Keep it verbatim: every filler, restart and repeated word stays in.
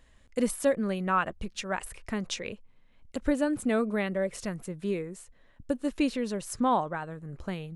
It is certainly not a picturesque country. It presents no grand or extensive views, but the features are small rather than plain.